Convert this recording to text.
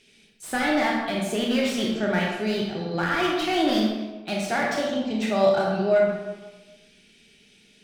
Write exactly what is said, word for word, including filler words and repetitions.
Sign up and save your seat for my free live training and start taking control of your